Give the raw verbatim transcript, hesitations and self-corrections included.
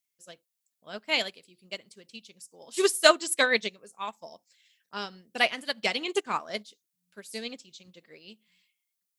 was like, well, okay, like if you can get into a teaching school. She was so discouraging. It was awful. Um, but I ended up getting into college, pursuing a teaching degree.